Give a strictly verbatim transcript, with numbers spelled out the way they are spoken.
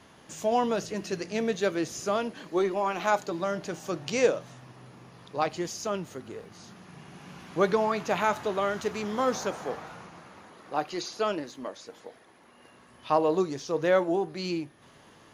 form us into the image of his son, we're going to have to learn to forgive like his son forgives. We're going to have to learn to be merciful like his son is merciful. Hallelujah. So there will be